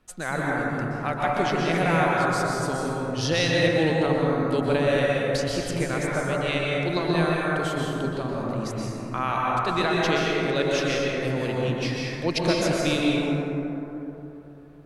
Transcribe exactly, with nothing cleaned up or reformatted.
argumenty. Ale takto, že nehrám so srdcom, že nebolo tam dobré psychické nastavenie, podľa mňa to sú totálne tristy. A vtedy radšej lepšie nehovoriť nič. Počkať si chvíľu,